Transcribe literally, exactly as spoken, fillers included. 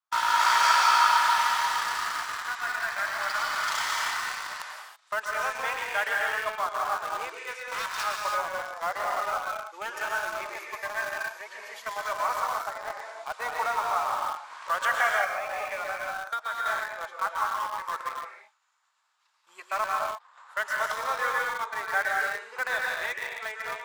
ಅದೇ ಕೂಡ ನಮ್ಮ ಪ್ರಾಜೆಕ್ಟ್ ಈ ತರ ಫ್ರೆಂಡ್ಸ್ ಮತ್ತೆ ಇನ್ನೊಂದು ಹೇಳ್ಬೇಕಂದ್ರೆ ಈ ಗಾಡಿ ಹಿಂದ್ಗಡೆ ಬ್ರೇಕ್ ಲೈಟ್